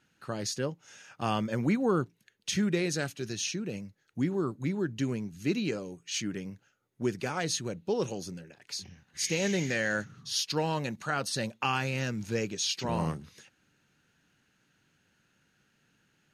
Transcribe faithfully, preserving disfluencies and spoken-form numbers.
cry still. Um, and we were two days after this shooting, we were we were doing video shooting with guys who had bullet holes in their necks, standing there strong and proud saying, I am Vegas strong. strong.